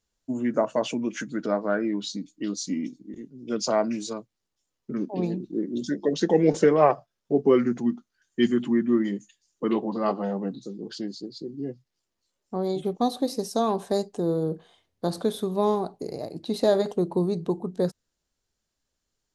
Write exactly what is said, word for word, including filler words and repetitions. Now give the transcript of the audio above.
trouver la façon dont tu peux travailler aussi. Et aussi, c'est amusant. Oui. C'est comme, c'est comme on fait là, on parle de trucs et de tout et de rien. Donc on travaille en même temps. Donc c'est, c'est, c'est bien. Oui, je pense que c'est ça en fait, euh, parce que souvent, euh, tu sais, avec le Covid, beaucoup de personnes